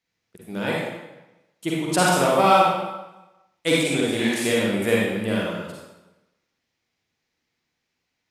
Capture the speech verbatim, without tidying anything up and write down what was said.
με την ΑΕΚ και κουτσά στραβά εκείνο γυρίσει ένα μηδέν, μια